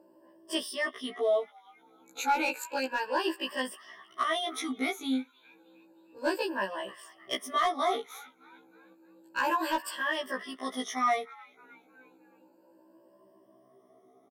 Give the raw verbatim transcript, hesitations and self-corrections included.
to hear people try to explain my life because I am too busy living my life. It's my life. I don't have time for people to try